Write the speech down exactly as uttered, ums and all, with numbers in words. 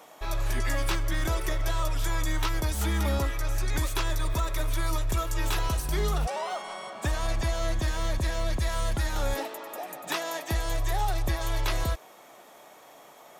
Идет вперед, когда уже невыносимо. Мечтаю, пока в жилах кровь не застыла. Делай, делай, делай, делай, делай, делай. Делай, делай, делай, делай, делай.